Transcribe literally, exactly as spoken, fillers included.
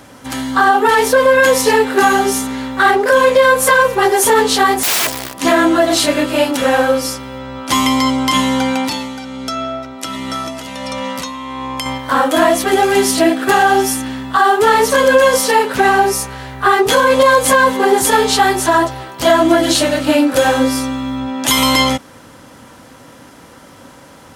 I'll rise when the rooster crows. I'm going down south where the sun shines, down where the sugar cane grows. I'll rise when the rooster crows. I'll rise when the rooster crows. I'm going down south where the sun shines hot, down where the sugar cane grows.